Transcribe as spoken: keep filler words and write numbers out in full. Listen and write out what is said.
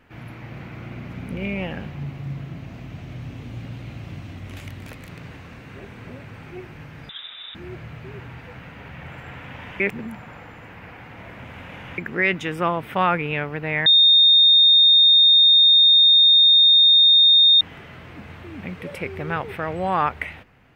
Yeah. Big ridge is all foggy over there. I have to take them out for a walk.